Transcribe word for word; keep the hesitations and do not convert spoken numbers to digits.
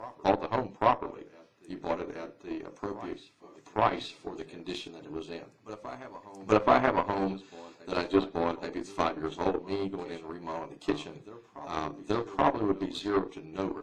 bought the home properly. You bought it at the appropriate price for the condition that it was in. But if I have a home, but if I have a home that I just bought, maybe it's five years old, me going in and remodeling the kitchen, um, there probably would be zero to no